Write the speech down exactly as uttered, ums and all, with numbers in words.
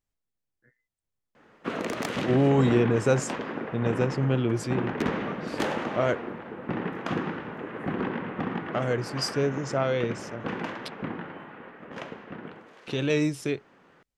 Uy, en esas, en esas sí me lucí. A ver, a ver si usted sabe esa. ¿Qué le dice